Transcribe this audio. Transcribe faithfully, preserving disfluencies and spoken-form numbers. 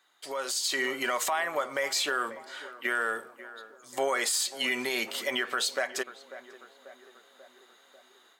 was to, you know, find what makes your your voice unique and your perspective.